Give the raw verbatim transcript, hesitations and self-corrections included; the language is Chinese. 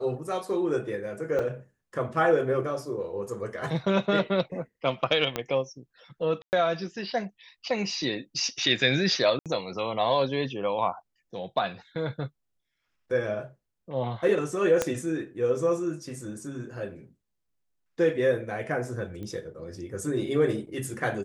我不知道错误的点啊，这个 compiler 没有告诉我，我怎么改？compiler 没告诉我，哦，对啊，就是像像写写程式写到这种的时候，然后就会觉得哇，怎么办？对啊，哦，还有的时候，尤其是有的时候是其实是很对别人来看是很明显的东西，可是你因为你一直看着